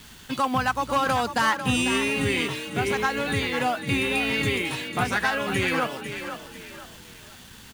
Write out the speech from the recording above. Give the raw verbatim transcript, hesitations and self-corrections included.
Como la cocorota y va a sacar un libro y va a sacar un libro.